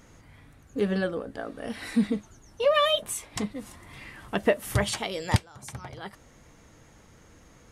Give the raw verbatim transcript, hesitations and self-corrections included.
We have another one down there. You're right. I put fresh hay in there last night. Like